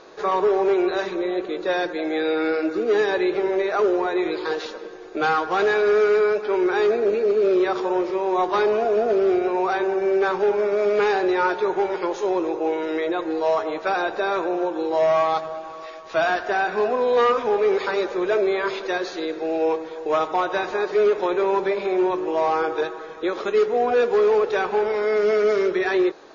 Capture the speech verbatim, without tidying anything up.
كفروا من أهل الكتاب من ديارهم لأول الحشر ما ظننتم أن يخرجوا وظنوا أنهم مانعتهم حصولهم من الله فأتاهم الله فأتاهم الله من حيث لم يحتسبوا وقذف في قلوبهم الرعب يخربون بيوتهم بأيديهم